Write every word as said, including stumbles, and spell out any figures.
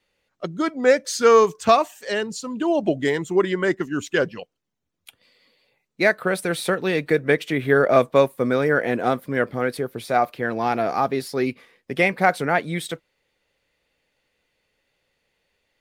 a good mix of tough and some doable games. What do you make of your schedule? Yeah, Chris, there's certainly a good mixture here of both familiar and unfamiliar opponents here for South Carolina. Obviously, the Gamecocks are not used to